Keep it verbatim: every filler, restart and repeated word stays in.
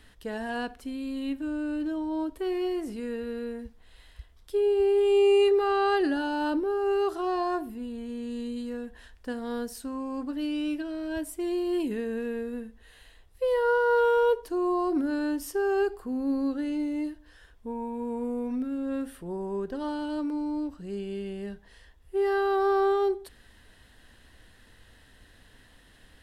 captive dans tes yeux, qui ma l'âme raville d'un soubri gracieux. Bientôt me secourir, ou me faudra mourir. Viens